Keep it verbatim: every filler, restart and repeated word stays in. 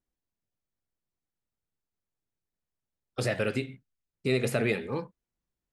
O sea, pero ti- tiene que estar bien, ¿no?